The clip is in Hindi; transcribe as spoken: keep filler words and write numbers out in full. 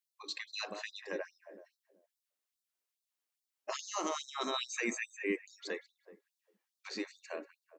उसके बाद फिर घर आई। हाँ, हाँ, हाँ, हाँ, सही, सही, सही, एकदम सही। उसी में था।